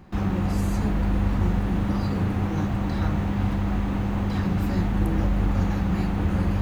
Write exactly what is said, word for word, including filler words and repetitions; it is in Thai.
รู้สึกของกูก็คือกูรักทั้งทั้งแฟนกูแล้วกูก็รักแม่กูด้วยไง